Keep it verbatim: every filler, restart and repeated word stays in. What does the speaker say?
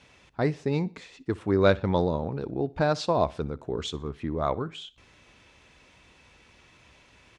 I think if we let him alone, it will pass off in the course of a few hours.